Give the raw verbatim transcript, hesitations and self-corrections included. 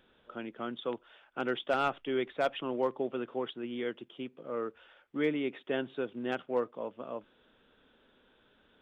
County Council, and our staff do exceptional work over the course of the year to keep our really extensive network of, of